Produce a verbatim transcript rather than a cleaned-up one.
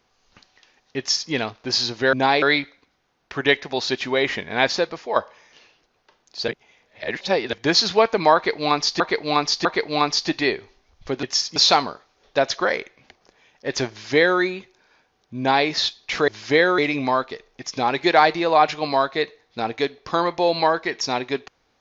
it's, you know, this is a very, very predictable situation. And I've said before, so I tell you, this is what the market wants to, market wants to, market wants to do for the, it's the summer. That's great. It's a very nice trade, very trading market. It's not a good ideological market. It's not a good perma bull market. It's not a good